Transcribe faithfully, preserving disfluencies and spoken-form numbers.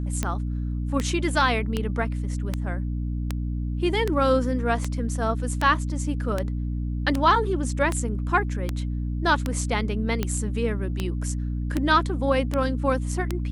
myself, for she desired me to breakfast with her. He then rose and dressed himself as fast as he could, and while he was dressing, Partridge, notwithstanding many severe rebukes, could not avoid throwing forth certain